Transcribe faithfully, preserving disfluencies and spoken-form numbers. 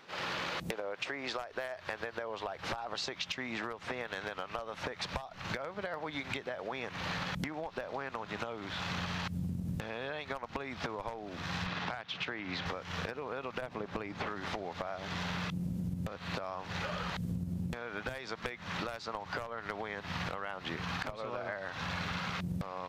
you know, trees like that, and then there was like five or six trees real thin, and then another thick spot. Go over there where you can get that wind. You want that wind on your nose. And it ain't gonna bleed through a whole patch of trees, but it'll it'll definitely bleed through four or five. But um, you know, today's a big lesson on coloring the wind around you, color the air. Um,